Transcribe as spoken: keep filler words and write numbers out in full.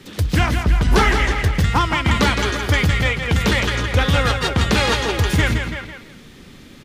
Just bring it! How many rappers think they can spit the lyrical, lyrical Tim?